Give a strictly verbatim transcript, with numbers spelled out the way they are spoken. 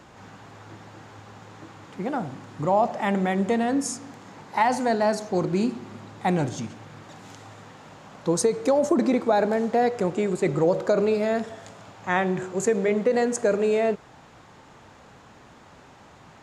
ठीक है ना, growth and maintenance as well as for the energy. तो उसे क्यों फूड की रिक्वायरमेंट है? क्योंकि उसे ग्रोथ करनी है एंड उसे मेंटेनेंस करनी है।